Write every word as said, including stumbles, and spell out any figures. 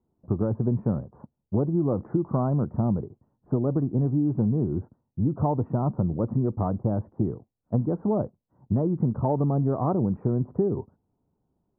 Progressive Insurance. Whether you love true crime or comedy, celebrity interviews or news, you call the shots on what's in your podcast queue. And guess what? Now you can call them on your auto insurance, too.